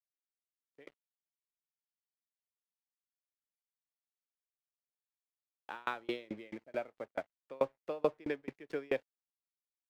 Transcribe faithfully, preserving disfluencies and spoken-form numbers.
Sí. Ah, bien, bien, esa es la respuesta. Todos, todos tienen veintiocho días.